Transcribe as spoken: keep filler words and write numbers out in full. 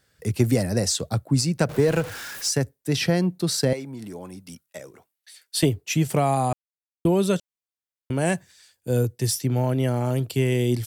e che viene adesso acquisita per settecentosei milioni di euro. Sì, cifra costosa, per me eh, testimonia anche il